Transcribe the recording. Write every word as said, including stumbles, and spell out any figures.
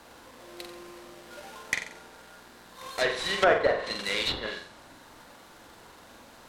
I see my destination.